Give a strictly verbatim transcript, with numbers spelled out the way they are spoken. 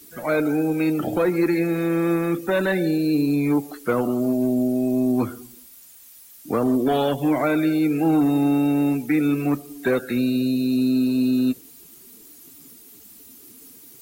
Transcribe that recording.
فعلوا من خير فلن يكفروه والله عليم بالمتقين.